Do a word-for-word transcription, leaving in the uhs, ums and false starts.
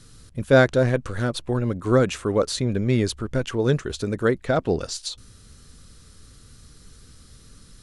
In fact, I had perhaps borne him a grudge for what seemed to me his perpetual interest in the great capitalists.